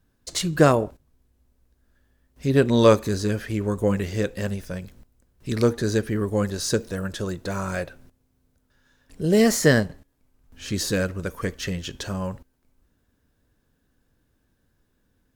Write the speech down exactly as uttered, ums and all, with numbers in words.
to go. He didn't look as if he were going to hit anything. He looked as if he were going to sit there until he died. Listen, she said with a quick change of tone.